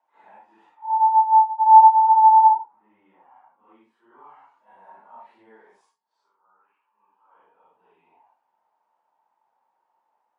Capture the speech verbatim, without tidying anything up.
connected the lead through, and then up here is submerged inside of the